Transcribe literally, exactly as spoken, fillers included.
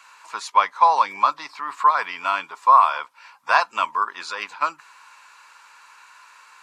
office by calling Monday through Friday nine to five. That number is eight hundred